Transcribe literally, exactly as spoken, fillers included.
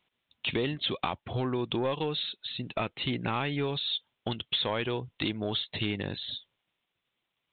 Quellen zu Apollodoros sind Athenaios und Pseudo-Demosthenes.